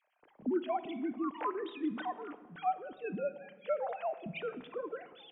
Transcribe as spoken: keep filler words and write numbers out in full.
We're talking with your partners to be covered. God, this is a federal health insurance program.